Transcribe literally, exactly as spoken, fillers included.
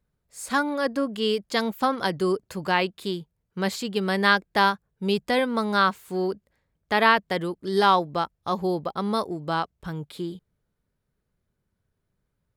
ꯁꯪ ꯑꯗꯨꯒꯤ ꯆꯪꯐꯝ ꯑꯗꯨ ꯊꯨꯒꯥꯢꯈꯤ, ꯃꯁꯤꯒꯤ ꯃꯅꯥꯛꯇ ꯃꯤꯇꯔ ꯃꯉꯥ ꯐꯨꯠ ꯇꯔꯥꯇꯔꯨꯛ ꯂꯥꯎꯕ ꯑꯍꯣꯕ ꯑꯃ ꯎꯕ ꯐꯪꯈꯤ꯫